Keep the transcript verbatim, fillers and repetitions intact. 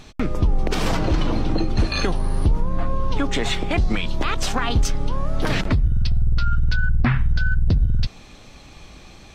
You... You just hit me. That's right.